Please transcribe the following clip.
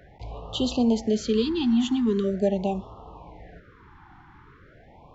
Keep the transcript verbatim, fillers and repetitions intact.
Численность населения Нижнего Новгорода.